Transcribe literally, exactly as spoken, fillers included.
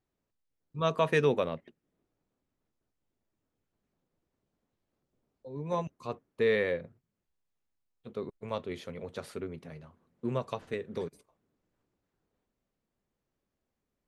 ウマカフェどうかなって。馬も買って、ちょっと馬と一緒にお茶するみたいな。馬カフェどうですか？